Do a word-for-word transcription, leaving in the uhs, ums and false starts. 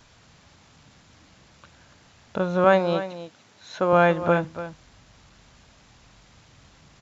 позвонить свадьбы